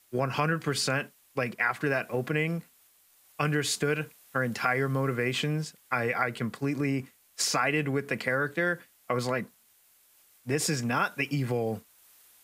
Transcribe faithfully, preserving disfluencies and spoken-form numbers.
one hundred percent, like after that opening, understood her entire motivations. I, I completely sided with the character. I was like, this is not the evil